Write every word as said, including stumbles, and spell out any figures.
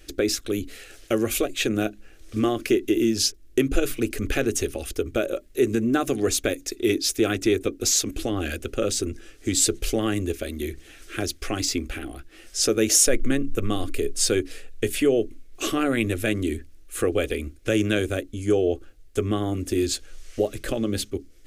It's basically a reflection that the market is imperfectly competitive often, but in another respect, it's the idea that the supplier, the person who's supplying the venue, has pricing power. So they segment the market. So if you're hiring a venue for a wedding, they know that your demand is what economists would